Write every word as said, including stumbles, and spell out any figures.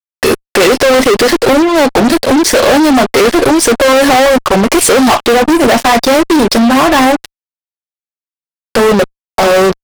kiểu tôi thì tôi thích uống cũng thích uống sữa, nhưng mà kiểu thích uống sữa tươi thôi, còn mấy cái sữa ngọt tôi đâu biết người ta pha chế cái gì trong đó đâu. Tôi mà ờ,